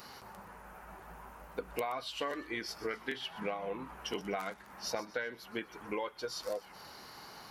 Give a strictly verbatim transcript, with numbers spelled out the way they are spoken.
The plastron is reddish brown to black, sometimes with blotches of